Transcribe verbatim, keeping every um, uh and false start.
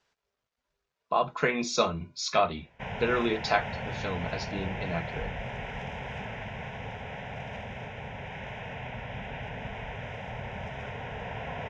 Bob Crane's son, Scotty, bitterly attacked the film as being inaccurate.